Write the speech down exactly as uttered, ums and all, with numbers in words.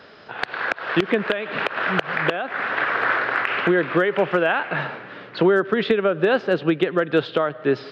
You can thank Beth. We are grateful for that. So we're appreciative of this as we get ready to start this